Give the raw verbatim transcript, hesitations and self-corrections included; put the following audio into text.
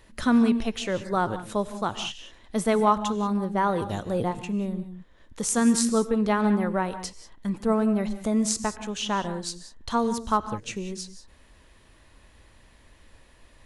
comely picture of love at full flush, as they walked along the valley that late afternoon, the sun sloping down on their right and throwing their thin spectral shadows, tall as poplar trees,